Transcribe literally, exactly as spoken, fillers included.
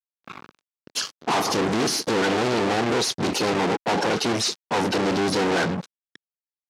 After this, the remaining members became operatives of the Medusa web.